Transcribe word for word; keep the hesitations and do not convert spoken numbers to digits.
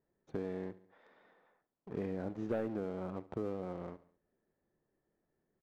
C'est, et un design euh, un peu, euh,